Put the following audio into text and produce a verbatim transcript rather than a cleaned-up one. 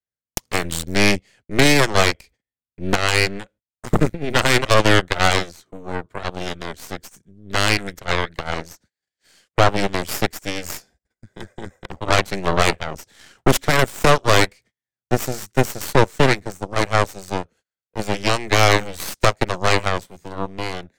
And just me, me and like nine, nine other guys who were probably in their sixties, nine retired guys, probably in their sixties, watching The Lighthouse, which kind of felt like this is this is so fitting because The Lighthouse is a is a young guy who's stuck in a lighthouse with an old man,